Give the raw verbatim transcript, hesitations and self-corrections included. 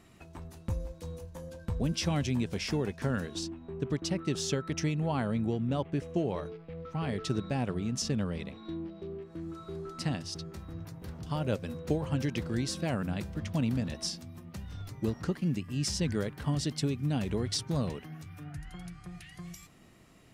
When charging, if a short occurs, the protective circuitry and wiring will melt before, prior to the battery incinerating. Test. Hot oven four hundred degrees Fahrenheit for twenty minutes. Will cooking the e-cigarette cause it to ignite or explode?